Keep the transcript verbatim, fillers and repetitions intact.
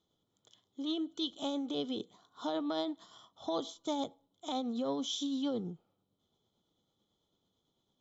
Lim Tik En David, Herman Hochstadt and Yeo Shih Yun.